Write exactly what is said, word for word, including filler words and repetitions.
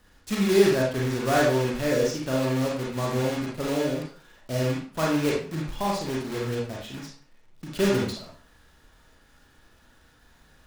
Two years after his arrival in Paris, he fell in love with Margot de Cologne, and finding it impossible to win her affections, he killed himself.